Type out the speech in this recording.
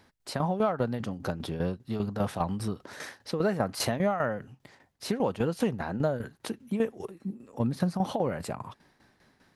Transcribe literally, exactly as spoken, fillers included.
前后院的那种感觉，有的房子，所以我在想前院，其实我觉得最难的，最因为我我们先从后院讲啊，